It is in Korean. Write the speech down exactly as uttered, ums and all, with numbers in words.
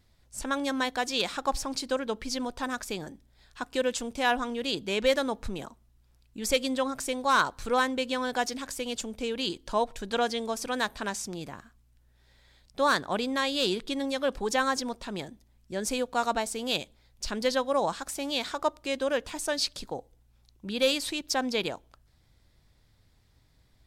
삼 학년 말까지 학업 성취도를 높이지 못한 학생은 학교를 중퇴할 확률이 네 배 더 높으며 유색인종 학생과 불우한 배경을 가진 학생의 중퇴율이 더욱 두드러진 것으로 나타났습니다. 또한 어린 나이에 읽기 능력을 보장하지 못하면 연쇄효과가 발생해 잠재적으로 학생의 학업 궤도를 탈선시키고 미래의 수입 잠재력,